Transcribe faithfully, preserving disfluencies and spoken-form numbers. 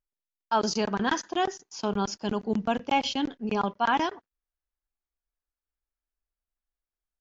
Els germanastres són els que no comparteixen ni el pare